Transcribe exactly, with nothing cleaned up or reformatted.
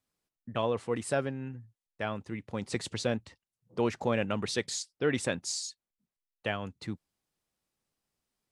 one forty-seven, down three point six percent. Dogecoin at number six, thirty cents, down two